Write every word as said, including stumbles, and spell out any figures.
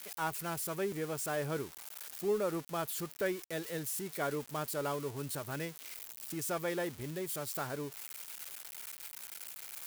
आफ्ना सबै व्यवसायहरू पूर्ण रूपमा छुट्टै एलएलसीका रूपमा चलाउनुहुन्छ भने ती सबैलाई भिन्नै संस्थाहरू